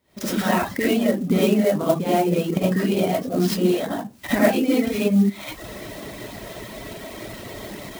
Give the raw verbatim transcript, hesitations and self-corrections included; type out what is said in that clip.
De vraag, kun je delen wat jij weet en kun je het ons leren? Maar ik neem erin.